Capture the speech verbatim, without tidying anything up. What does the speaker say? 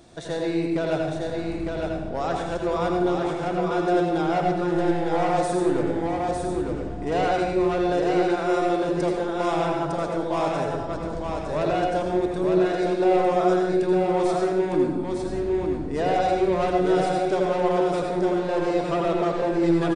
شريك له شريك له وأشهد أن محمدًا عبده ورسوله ورسوله يا أيها الذين آمنوا اتقوا الله حق تقاته ولا تموتن إلا وأنتم مسلمون. يا أيها الناس اتقوا ربكم الذي خلقكم من